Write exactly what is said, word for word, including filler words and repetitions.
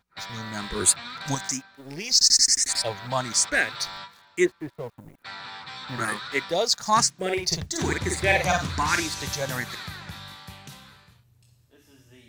as new members with the least of money spent is through social media. You know, right. It does cost money to do it because you got to have the bodies to generate the. This is the